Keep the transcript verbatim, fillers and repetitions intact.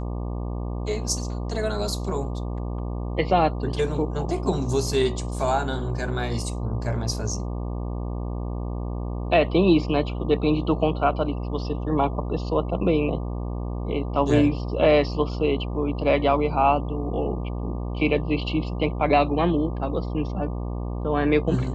E aí você entrega o negócio pronto. Exato. Porque tipo... não, não tem como você, tipo, falar, não, não quero mais, tipo, não quero mais fazer. É, tem isso, né? Tipo, depende do contrato ali que você firmar com a pessoa também, né? E talvez é. É, se você, tipo, entregue algo errado ou, tipo, queira desistir, você tem que pagar alguma multa, algo assim, sabe? Então é meio complicado.